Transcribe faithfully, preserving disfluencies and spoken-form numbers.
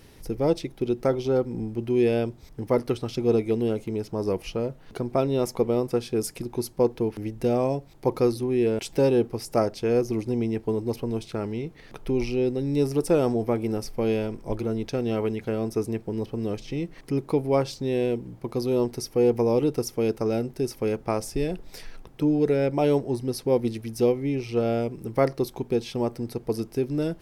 i który także buduje wartość naszego regionu, jakim jest Mazowsze. Kampania składająca się z kilku spotów wideo pokazuje cztery postacie z różnymi niepełnosprawnościami, którzy no, nie zwracają uwagi na swoje ograniczenia wynikające z niepełnosprawności, tylko właśnie pokazują te swoje walory, te swoje talenty, swoje pasje, które mają uzmysłowić widzowi, że warto skupiać się na tym, co pozytywne